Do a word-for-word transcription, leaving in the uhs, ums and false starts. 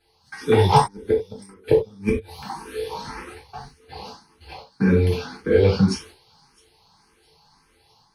elephant